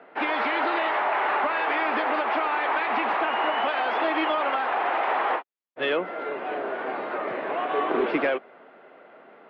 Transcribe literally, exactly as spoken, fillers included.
Hughes using it. Graham Hughes in for the try. Magic stuff from first. Stevie Mortimer. Neil. Would she go?